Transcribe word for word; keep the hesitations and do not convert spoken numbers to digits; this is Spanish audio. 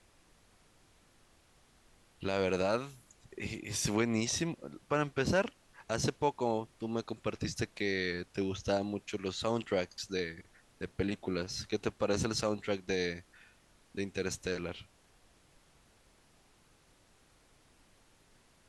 La verdad, e- es buenísimo. Para empezar, hace poco tú me compartiste que te gustaban mucho los soundtracks de, de películas. ¿Qué te parece el soundtrack de, de Interstellar?